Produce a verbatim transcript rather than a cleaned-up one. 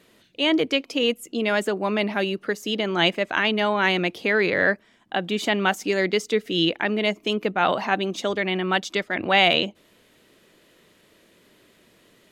And it dictates, you know, as a woman, how you proceed in life. If I know I am a carrier of Duchenne muscular dystrophy, I'm going to think about having children in a much different way.